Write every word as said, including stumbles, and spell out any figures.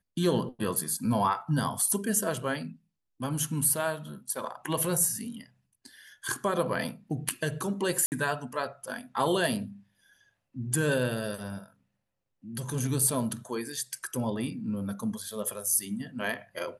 E ele, ele disse: não há, não, se tu pensares bem, vamos começar, sei lá, pela francesinha. Repara bem o que- a complexidade do prato tem. Além da, da conjugação de coisas que estão ali no- na composição da francesinha, não é? É o